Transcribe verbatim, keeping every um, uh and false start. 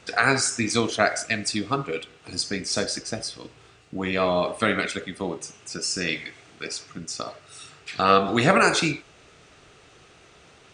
As the Zortrax M two hundred has been so successful, we are very much looking forward to, to seeing this printer. Um, we haven't actually